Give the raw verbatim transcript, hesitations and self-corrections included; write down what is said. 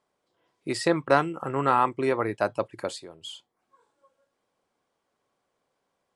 I s'empren en una àmplia varietat d'aplicacions.